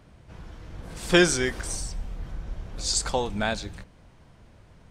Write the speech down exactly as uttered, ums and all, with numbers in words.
Physics. Let's just call it magic.